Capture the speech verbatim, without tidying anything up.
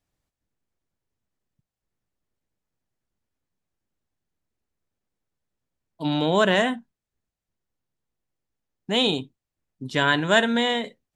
मोर है? नहीं, जानवर में